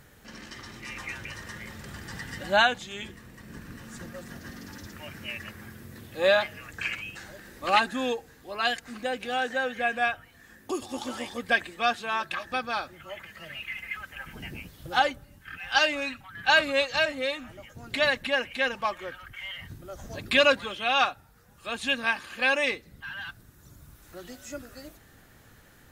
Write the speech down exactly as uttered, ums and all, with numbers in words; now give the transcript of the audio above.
هاجي ايه والله تو والله كنت داقي هذا وزعما قل قل قل قل داقي باشا كحبابا اي اي اي اي كره كره كره باكل كره جوش ها خشيتها خيري